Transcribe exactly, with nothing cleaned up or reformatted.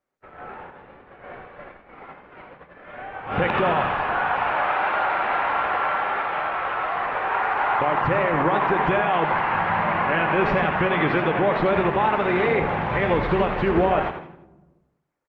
Picked off. Marte runs it down, and this half inning is in the books. Right to the bottom of the eighth. Halos still up two one.